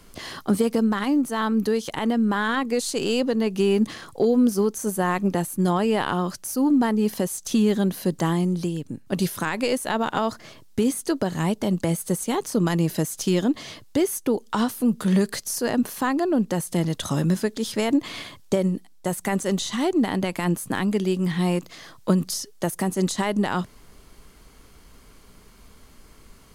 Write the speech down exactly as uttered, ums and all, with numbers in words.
Und wir gemeinsam durch eine magische Ebene gehen, um sozusagen das Neue auch zu manifestieren für dein Leben. Und die Frage ist aber auch, bist du bereit, dein bestes Jahr zu manifestieren? Bist du offen, Glück zu empfangen und dass deine Träume wirklich werden? Denn das ganz Entscheidende an der ganzen Angelegenheit und das ganz Entscheidende auch